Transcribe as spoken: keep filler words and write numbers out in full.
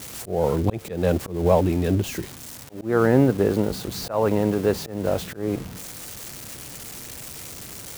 for Lincoln and for the welding industry. We're in the business of selling into this industry.